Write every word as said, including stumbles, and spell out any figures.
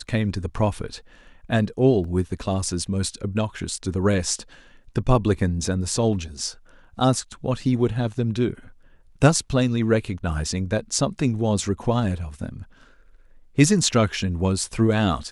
came to the Prophet, and all with the classes most obnoxious to the rest, the publicans and the soldiers, asked what he would have them do, thus plainly recognizing that something was required of them. His instruction was throughout